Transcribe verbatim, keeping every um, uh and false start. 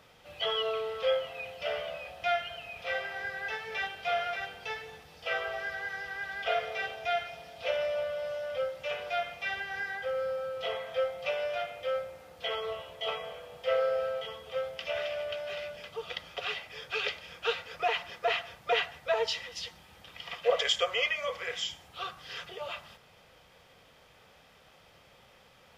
What is the meaning of this?